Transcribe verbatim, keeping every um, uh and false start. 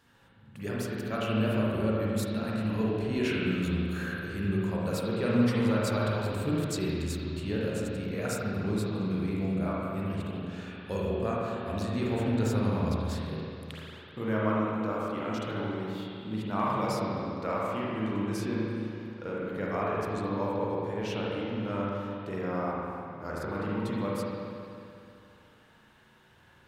Wir haben es jetzt gerade schon mehrfach gehört, wir müssten eigentlich eine europäische Lösung hinbekommen. Das wird ja nun schon seit zweitausendfünfzehn diskutiert, als es die ersten größeren Bewegungen gab in Richtung Europa. Haben Sie die Hoffnung, dass da noch mal was passiert? Nun ja, man darf die Anstrengungen nicht, nicht nachlassen. Da fehlt mir so ein bisschen, äh, gerade insbesondere auf europäischer Ebene, der, ja, ich sag mal, die Motivation.